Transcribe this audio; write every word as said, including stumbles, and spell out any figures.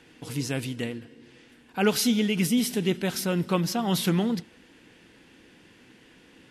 vis-à-vis d'elle. Alors s'il existe des personnes comme ça en ce monde,